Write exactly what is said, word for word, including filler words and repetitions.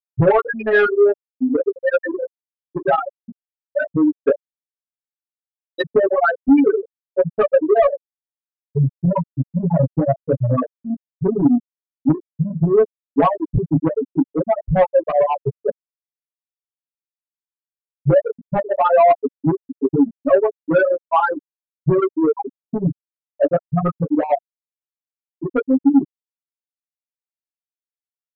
More than area, little area to die. That's what he said. And so what I hear from somebody else is, you have to have something else. Please, you do it. Why do people get it? We're not talking about opposite. We're talking about opposite because no one verifies where you're at peace as a coming to the office. It's a good news.